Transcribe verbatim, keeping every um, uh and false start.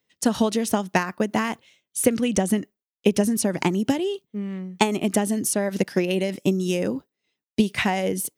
to hold yourself back with that simply doesn't, it doesn't serve anybody mm. and it doesn't serve the creative in you, because